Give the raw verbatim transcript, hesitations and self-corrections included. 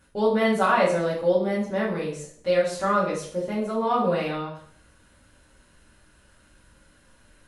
Old men's eyes are like old men's memories. They are strongest for things a long way off.